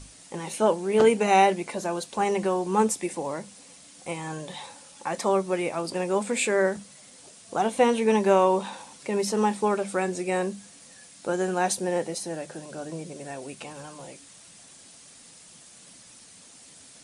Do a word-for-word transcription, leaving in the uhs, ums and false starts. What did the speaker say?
And I felt really bad because I was planning to go months before, and I told everybody I was going to go for sure. A lot of fans are going to go. It's going to be some of my Florida friends again. But then last minute they said I couldn't go. They needed me that weekend, and I'm like,